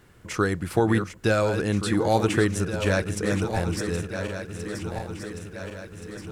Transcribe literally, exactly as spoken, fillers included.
trade before we delve into all the trades that the Jackets and the Pens did.